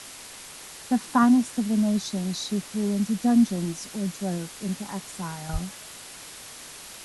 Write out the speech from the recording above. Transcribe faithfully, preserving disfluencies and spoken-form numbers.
The finest of the nations she threw into dungeons or drove into exile.